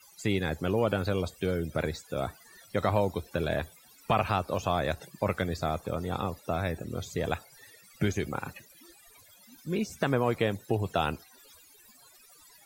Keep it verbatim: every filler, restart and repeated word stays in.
siinä, että me luodaan sellaista työympäristöä, joka houkuttelee parhaat osaajat organisaatioon ja auttaa heitä myös siellä pysymään. Mistä me oikein puhutaan